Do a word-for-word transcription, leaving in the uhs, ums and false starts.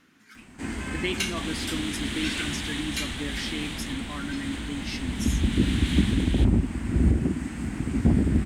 The dating of the stones is based on studies of their shapes and ornamentations.